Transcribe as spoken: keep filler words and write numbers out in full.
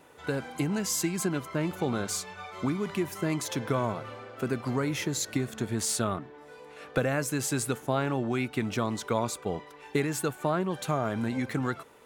that in this season of thankfulness, we would give thanks to God for the gracious gift of His Son. But as this is the final week in John's Gospel, it is the final time that you can recall